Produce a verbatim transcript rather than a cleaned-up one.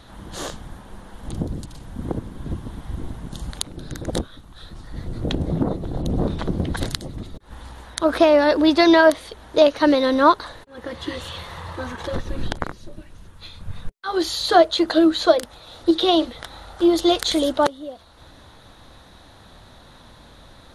Okay, right, we don't know if they're coming or not. Oh my god, jeez. That was a close one. That was such a close one. He came. He was literally by here.